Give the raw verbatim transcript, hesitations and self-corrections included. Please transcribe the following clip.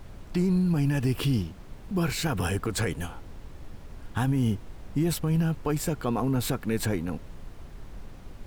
तीन महिनादेखि वर्षा भएको छैन। हामी यस महिना पैसा कमाउन सक्ने छैनौँ।